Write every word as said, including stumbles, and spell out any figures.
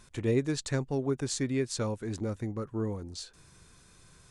Today this temple with the city itself is nothing but ruins.